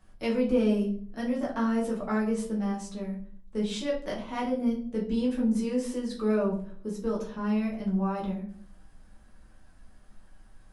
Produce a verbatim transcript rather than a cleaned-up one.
Every day, under the eyes of Argus the master, the ship that had in it the beam from Zeus's grove was built higher and wider.